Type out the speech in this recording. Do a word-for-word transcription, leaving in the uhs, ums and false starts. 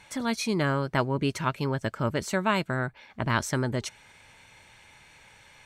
to let you know that we'll be talking with a COVID survivor about some of the